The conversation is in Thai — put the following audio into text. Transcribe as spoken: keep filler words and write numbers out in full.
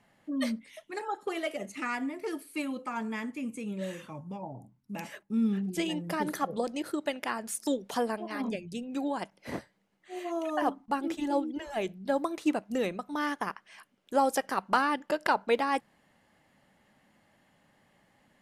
อืมไม่ต้องมาคุยอะไรกับฉันนั่นคือฟิลตอนนั้นจริงๆเลยขอบอกแบบอืมจริงมันการขับสุดรถนี่คือเป็นการสูบพลัๆโอ้งงานอย่างยิ่งยวดโอ้ที่แบบบางทีเราเหนื่อยแล้วบางทีแบบเหนื่อยมากๆอ่ะเราจะกลับบ้านก็กลับไม่ได้